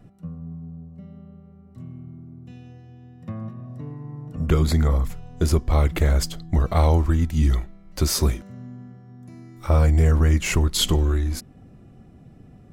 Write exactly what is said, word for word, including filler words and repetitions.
Dozing Off is a podcast where I'll read you to sleep. I narrate short stories,